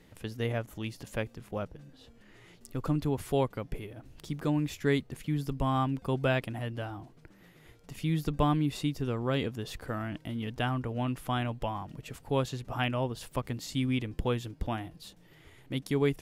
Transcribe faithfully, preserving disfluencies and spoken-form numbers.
as they have the least effective weapons. You'll come to a fork up here. Keep going straight, defuse the bomb, go back and head down. Defuse the bomb you see to the right of this current, and you're down to one final bomb, which of course is behind all this fucking seaweed and poison plants. Make your way through